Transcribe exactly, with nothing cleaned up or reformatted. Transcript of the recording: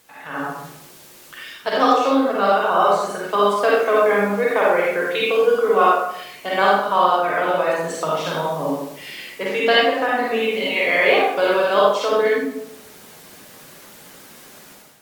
Um, Adult Children of Alcoholics is a twelve-step program of recovery for people who grew up in an alcoholic or otherwise dysfunctional home. If you'd like to find a meeting in your area, go to Adult Children